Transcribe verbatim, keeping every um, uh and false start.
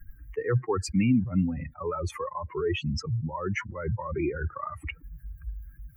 The airport's main runway allows for operations of large wide-body aircraft.